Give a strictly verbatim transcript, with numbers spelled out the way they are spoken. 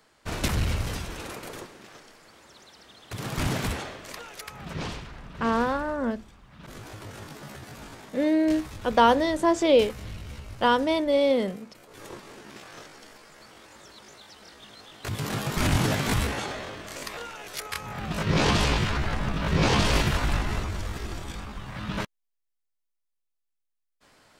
아, 음, 아, 나는 사실 라멘은